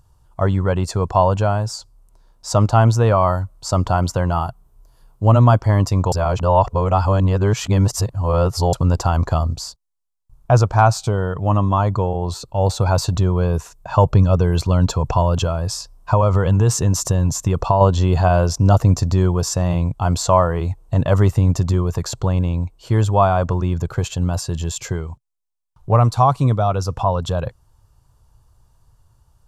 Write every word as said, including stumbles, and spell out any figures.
Are you ready to apologize? Sometimes they are, sometimes they're not. One of my parenting goals is when the time comes. As a pastor, one of my goals also has to do with helping others learn to apologize. However, in this instance, the apology has nothing to do with saying, I'm sorry, and everything to do with explaining, here's why I believe the Christian message is true. What I'm talking about is apologetic.